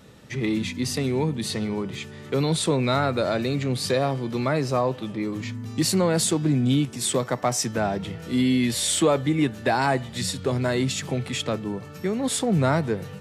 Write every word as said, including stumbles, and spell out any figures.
reis e Senhor dos senhores. Eu não sou nada além de um servo do mais alto Deus. Isso não é sobre Nick e sua capacidade e sua habilidade de se tornar este conquistador. Eu não sou nada.